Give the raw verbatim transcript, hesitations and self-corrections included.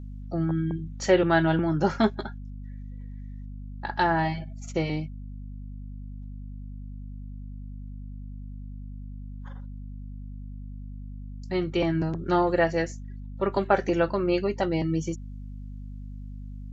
un ser humano al mundo. Ay, sí. Entiendo. No, gracias por compartirlo conmigo y también me hiciste